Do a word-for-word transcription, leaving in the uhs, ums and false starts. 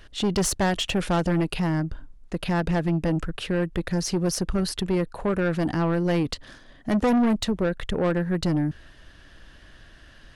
She dispatched her father in a cab, the cab having been procured because he was supposed to be a quarter of an hour late, and then went to work to order her dinner.